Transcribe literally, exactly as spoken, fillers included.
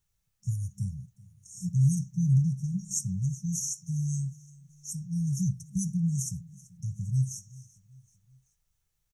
Ia pornică să nu fost să invit pe Dumnezeu, dacă vreți,